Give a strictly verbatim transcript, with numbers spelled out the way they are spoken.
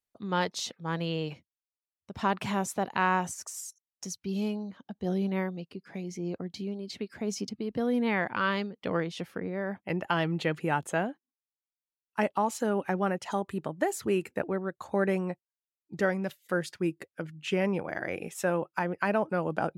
much money. The podcast that asks, does being a billionaire make you crazy, or do you need to be crazy to be a billionaire? I'm Doree Shafrir. And I'm Jo Piazza. I also, I want to tell people this week that we're recording during the first week of January. So I I don't know about